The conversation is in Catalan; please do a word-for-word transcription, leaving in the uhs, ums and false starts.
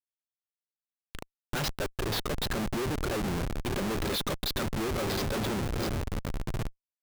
Ha estat tres cops campió d'Ucraïna i també tres cops campió dels Estats Units.